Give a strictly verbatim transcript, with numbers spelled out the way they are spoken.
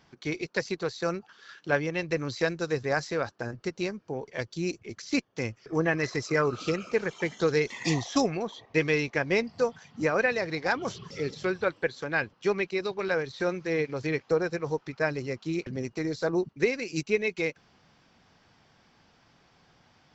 que esta situación la vienen denunciando desde hace bastante tiempo. Aquí existe una necesidad urgente respecto de insumos, de medicamentos, y ahora le agregamos el sueldo al personal. Yo me quedo con la versión de los directores de los hospitales, y aquí el Ministerio de Salud debe y tiene que